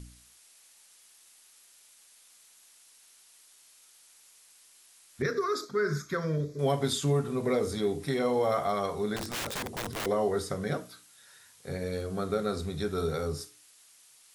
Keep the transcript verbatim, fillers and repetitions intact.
Vê duas coisas que é um, um absurdo no Brasil, que é o, a, o legislativo controlar o orçamento, é, mandando as medidas, as